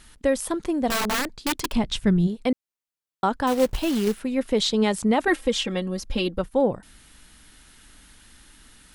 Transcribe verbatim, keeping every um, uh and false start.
There's something that I want you to catch for me, and luck I will pay you for your fishing as never fisherman was paid before.